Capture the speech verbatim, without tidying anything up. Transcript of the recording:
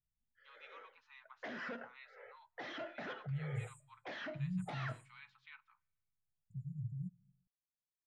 Yo digo lo que se me pasa por la cabeza, no. Yo digo lo que yo quiero porque a ustedes se aprecia mucho eso, ¿cierto?